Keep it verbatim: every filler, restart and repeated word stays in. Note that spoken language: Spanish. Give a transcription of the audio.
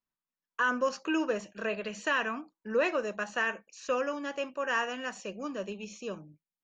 Ambos clubes regresaron luego de pasar solo una temporada en la Segunda División.